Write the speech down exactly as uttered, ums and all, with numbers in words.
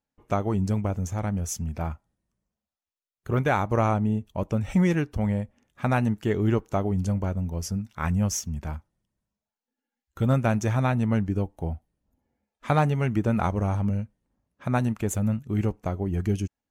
다고 인정받은 사람이었습니다. 그런데 아브라함이 어떤 행위를 통해 하나님께 의롭다고 인정받은 것은 아니었습니다. 그는 단지 하나님을 믿었고 하나님을 믿은 아브라함을 하나님께서는 의롭다고 여겨주셨습니다.